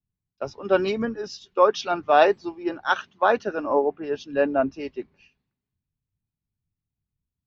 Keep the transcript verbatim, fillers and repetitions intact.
Das Unternehmen ist deutschlandweit sowie in acht weiteren europäischen Ländern tätig.